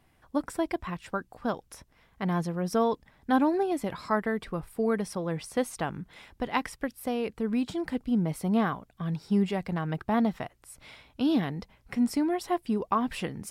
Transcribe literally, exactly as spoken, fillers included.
looks like a patchwork quilt, and as a result, not only is it harder to afford a solar system, but experts say the region could be missing out on huge economic benefits, and consumers have few options